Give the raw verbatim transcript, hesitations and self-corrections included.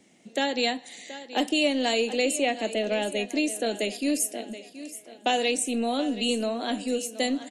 aquí en la Iglesia Catedral de Cristo de Houston. Padre Simón vino a Houston